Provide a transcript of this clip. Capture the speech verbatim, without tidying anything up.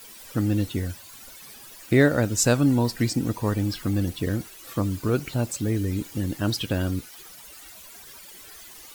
from Minityr. Here are the seven most recent recordings from Minityr, from Broedplaats Lely in Amsterdam